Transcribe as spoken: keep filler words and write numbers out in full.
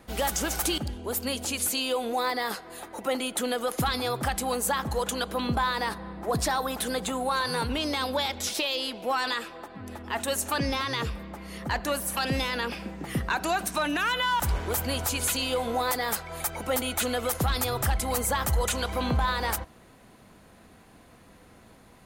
Got drifty, wasnichi sio mwana. Hupendi tunavyofanya wakati wenzako tunapambana. Wachawi tunajuana, mimi na wet shade bwana. Hatuwezi fanana, hatuwezi fanana, hatuwezi fanana. Wasnichi sio mwana. Hupendi tunavyofanya wakati wenzako tunapambana.